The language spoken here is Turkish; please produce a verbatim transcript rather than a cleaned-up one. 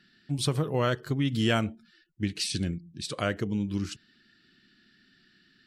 Bu sefer o ayakkabıyı giyen bir kişinin işte ayakkabının duruş